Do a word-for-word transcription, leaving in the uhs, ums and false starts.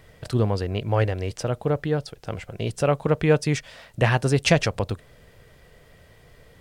Tudom, az egy né- majdnem négyszer akkora piac, vagy talán most már négyszer akkora piac is, de hát azért cseh csapatok